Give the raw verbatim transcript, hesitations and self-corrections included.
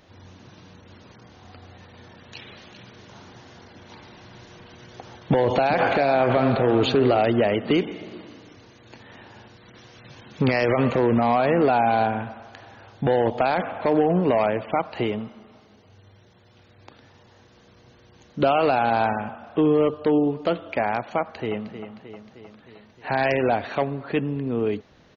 Bồ Tát Văn Thù Sư Lợi dạy tiếp. Ngài Văn Thù nói là Bồ Tát có bốn loại pháp thiện. Đó là ưa tu tất cả pháp thiện, hai là không khinh người